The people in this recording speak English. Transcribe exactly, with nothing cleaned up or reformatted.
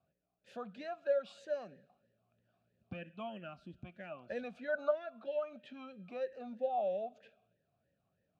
Forgive their sin. Perdona sus pecados. And if you're not going to get involved,